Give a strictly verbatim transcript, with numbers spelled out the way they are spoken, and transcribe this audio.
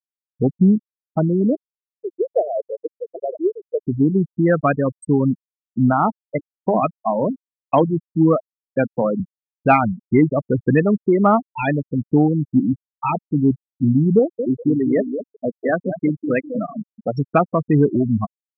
Rückenpaneele. So wähle ich hier bei der Option nach Export aus Audiospur erzeugen. Dann gehe ich auf das Benennungsthema, eine Funktion, die ich absolut liebe. Ich wähle jetzt als erstes den Projektnamen. Das ist das, was wir hier oben haben.